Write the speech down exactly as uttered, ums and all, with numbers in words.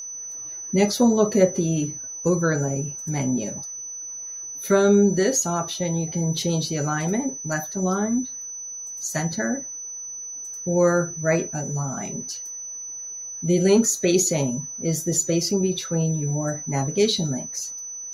Next, we'll look at the overlay menu. From this option, you can change the alignment, left aligned, center, or right aligned. The link spacing is the spacing between your navigation links.